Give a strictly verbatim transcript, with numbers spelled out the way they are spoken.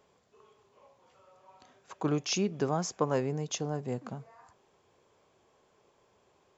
включи два с половиной человека